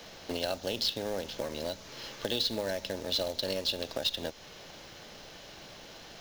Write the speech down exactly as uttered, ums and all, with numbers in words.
The oblate spheroid formula produce a more accurate result and answer the question of